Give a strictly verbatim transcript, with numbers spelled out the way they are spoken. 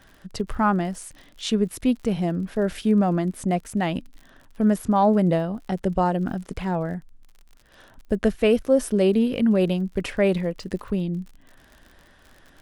to promise she would speak to him for a few moments next night from a small window at the bottom of the tower. But the faithless lady-in-waiting betrayed her to the queen.